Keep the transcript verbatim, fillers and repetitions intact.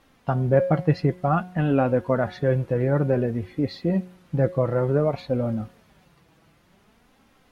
També participà en la decoració interior de l'edifici de Correus de Barcelona.